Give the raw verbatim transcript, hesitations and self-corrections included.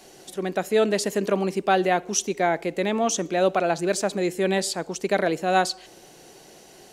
Instrumentación de ese Centro Municipal de Acústica que tenemos, empleado para las diversas mediciones acústicas realizadas